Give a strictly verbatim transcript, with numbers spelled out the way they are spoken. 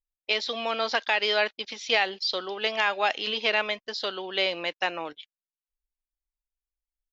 es un monosacárido artificial soluble en agua y ligeramente soluble en metanol.